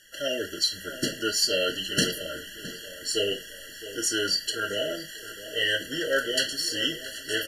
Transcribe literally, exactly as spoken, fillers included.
power this this uh, dehumidifier. So this is turned on, and we are going to see if